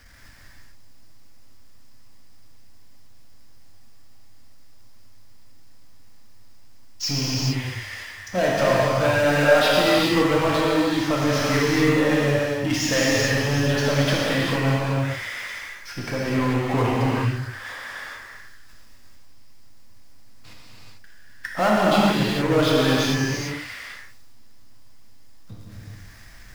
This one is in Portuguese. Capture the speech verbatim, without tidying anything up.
Sim. É, então, é, acho que o problema de, de fazer filme é, e séries é justamente o tempo, né? Fica meio corrido. Ah, não, diga, eu gosto de ler.